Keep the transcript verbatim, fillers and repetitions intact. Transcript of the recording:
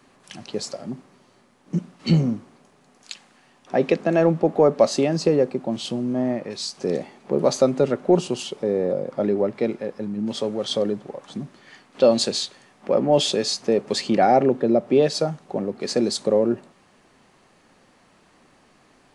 Aquí está, ¿no? Hay que tener un poco de paciencia ya que consume este, pues bastantes recursos, eh, al igual que el, el mismo software SolidWorks, ¿no? Entonces, podemos este, pues girar lo que es la pieza con lo que es el scroll